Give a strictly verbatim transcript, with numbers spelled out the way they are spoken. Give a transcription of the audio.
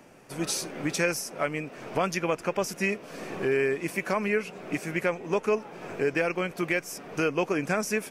Which, which has, I mean, one gigawatt capacity. Uh, if we come here, if we become local, uh, they are going to get the local intensive.